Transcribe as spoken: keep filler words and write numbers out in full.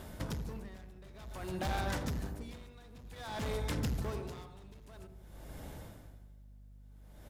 तुम्हें अंडे का फंडा ये नहीं प्यारे कोई